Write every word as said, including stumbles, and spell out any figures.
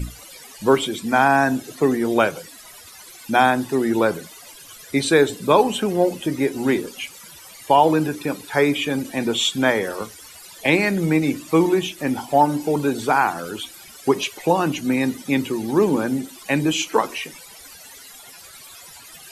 verses nine through eleven. nine through eleven. He says, those who want to get rich fall into temptation and a snare and many foolish and harmful desires which plunge men into ruin and destruction.